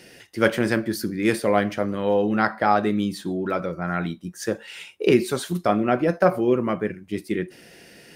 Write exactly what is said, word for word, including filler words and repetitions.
Ti faccio un esempio stupido, io sto lanciando un'academy sulla data analytics e sto sfruttando una piattaforma per gestire